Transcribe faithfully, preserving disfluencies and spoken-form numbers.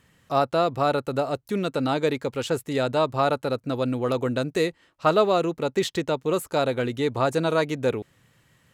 ಆತ ಭಾರತದ ಅತ್ಯುನ್ನತ ನಾಗರಿಕ ಪ್ರಶಸ್ತಿಯಾದ ಭಾರತ ರತ್ನವನ್ನು ಒಳಗೊಂಡಂತೆ ಹಲವಾರು ಪ್ರತಿಷ್ಠಿತ ಪುರಸ್ಕಾರಗಳಿಗೆ ಭಾಜನರಾಗಿದ್ದರು.